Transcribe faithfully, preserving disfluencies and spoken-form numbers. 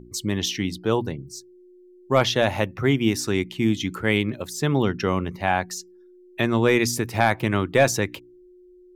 Ministries buildings. Russia had previously accused Ukraine of similar drone attacks, and the latest attack in Odessa